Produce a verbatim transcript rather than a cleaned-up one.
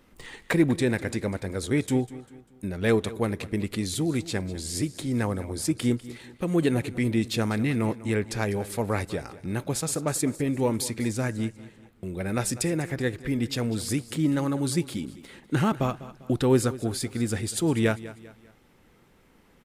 Karibu tena katika matangazo yetu, na leo utakuwa na kipindi kizuri cha muziki na wanamuziki pamoja na kipindi cha maneno yaletayo faraja. Na kwa sasa basi, mpendwa msikilizaji, ungana nasi tena katika kipindi cha muziki na wanamuziki, na hapa utaweza kusikiliza historia